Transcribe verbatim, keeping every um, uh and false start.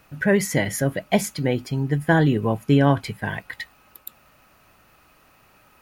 a process of estimating the value of the artifact.